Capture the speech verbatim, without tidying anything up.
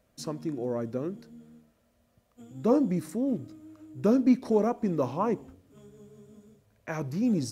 something or I don't. Don't be fooled. Don't be caught up in the hype. Our deen is